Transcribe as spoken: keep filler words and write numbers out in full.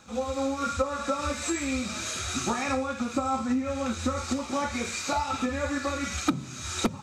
One of the worst starts I've seen. Brandon went to the top of the hill and struck, looked like it stopped, and everybody